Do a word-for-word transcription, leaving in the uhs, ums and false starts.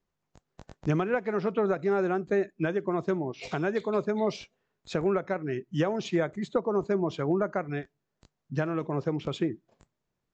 De manera que nosotros de aquí en adelante nadie conocemos, a nadie conocemos según la carne, y aun si a Cristo conocemos según la carne, ya no lo conocemos así.